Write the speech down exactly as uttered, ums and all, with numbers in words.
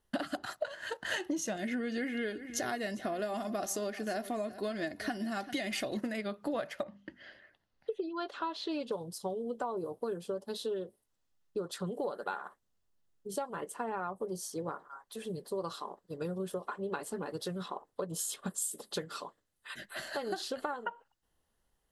你喜欢是不是就是加一点调料，然后把所有食材放到锅里面，看它变熟的那个过程？就是因为它是一种从无到有，或者说它是有成果的吧。你像买菜啊，或者洗碗啊，就是你做的好，也没人会说啊，你买菜买的真好，或你洗碗洗的真好。但你吃饭